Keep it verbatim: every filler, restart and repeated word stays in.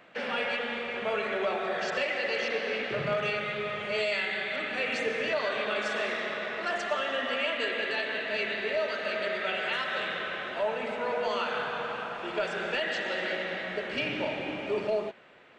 Promoting the welfare state that they should be promoting, and who pays the bill? You might say, well, that's fine and dandy, but that can pay the bill and make everybody happy. Only for a while, because eventually the people who hold